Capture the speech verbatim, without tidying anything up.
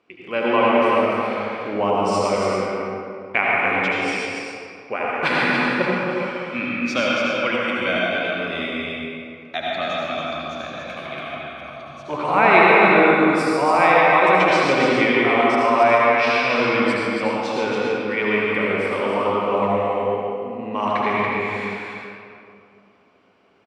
let alone one so outrageous. Wow. mm, so, what do you think about the advertising coming up? Look, I, was, I, I was actually similar to you, because I chose not to really go for a lot of viral marketing.